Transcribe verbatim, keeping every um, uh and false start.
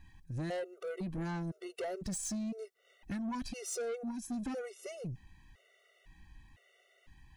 Then Birdie Brown began to sing, and what he sang was the very thing.